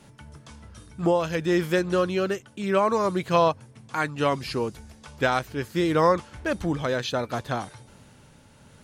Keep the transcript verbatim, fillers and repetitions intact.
معاهده زندانیان ایران و آمریکا انجام شد. دسترسی ایران به پولهایش در قطر.